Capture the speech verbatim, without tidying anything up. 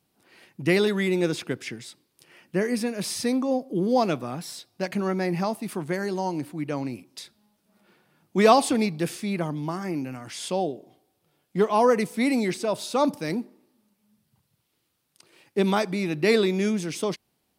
Daily reading of the Scriptures. There isn't a single one of us that can remain healthy for very long if we don't eat. We also need to feed our mind and our soul. You're already feeding yourself something. It might be the daily news or social